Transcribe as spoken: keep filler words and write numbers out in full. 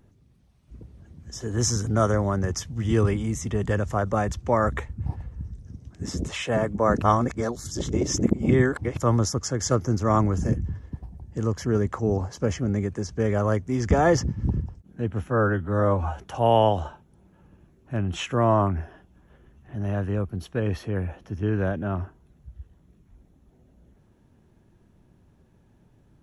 So this is another one that's really easy to identify by its bark. This is the shagbark. It almost looks like something's wrong with it. It looks really cool, especially when they get this big. I like these guys. They prefer to grow tall and strong, and they have the open space here to do that now.